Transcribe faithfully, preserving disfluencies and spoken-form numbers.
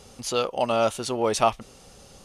on Earth has always happened.